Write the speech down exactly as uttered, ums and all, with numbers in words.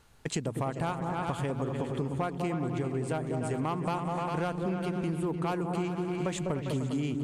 چې د فاټا په خیبر پختونخوا کې مجوزه انضمام به راتلونکي پنځو کالو کې بشپړ کیږي.